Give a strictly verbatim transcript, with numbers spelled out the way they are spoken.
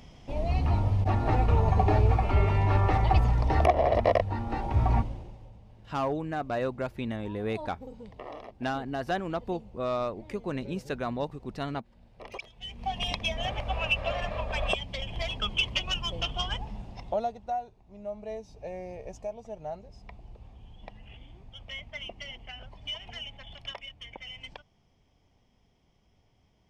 Hauna biography inayoeleweka. Na nadhani unapo uh, ukiwa kwenye Instagram au ukikutana na Hola, ¿qué tal? Mi nombre es, eh, es Carlos Hernández. ¿Usted estaría interesado, señor, en realizar su cambio de Telcel en estos?